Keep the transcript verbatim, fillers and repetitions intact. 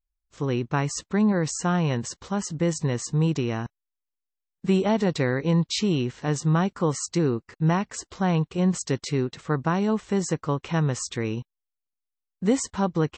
by Springer Science Plus Business Media. The editor-in-chief is Michael Stuck, Max Planck Institute for Biophysical Chemistry. This publication